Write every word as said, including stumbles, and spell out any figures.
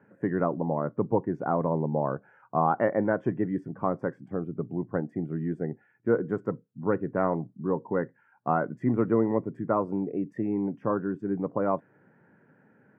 figured out Lamar, if the book is out on Lamar. Uh, and, and that should give you some context in terms of the blueprint teams are using. Just to break it down real quick, uh, the teams are doing what the two thousand eighteen Chargers did in the playoffs.